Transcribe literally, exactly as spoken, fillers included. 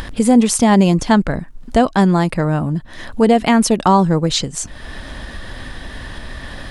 His understanding and temper, though unlike her own, would have answered all her wishes.